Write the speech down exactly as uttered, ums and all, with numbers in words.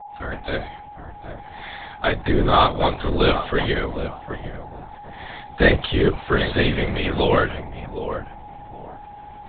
I do not want to live for you. Thank you for saving me, Lord.